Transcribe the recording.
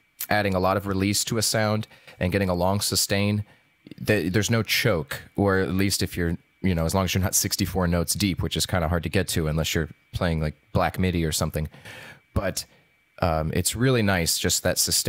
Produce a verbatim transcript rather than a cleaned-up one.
adding a lot of release to a sound and getting a long sustain, there's no choke, or at least if you're, you know, as long as you're not sixty-four notes deep, which is kind of hard to get to unless you're playing like Black MIDI or something. But um, it's really nice, just that sustain.